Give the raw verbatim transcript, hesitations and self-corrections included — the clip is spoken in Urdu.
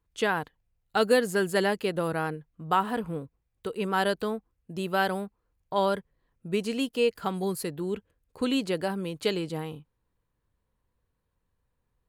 چار اگر زلزلہ کے دوران باہر ہوں تو عمارتوں، دیواروں اور بجلی کے کھمبوں سے دور کھلی جگہ میں چلے جائیں۔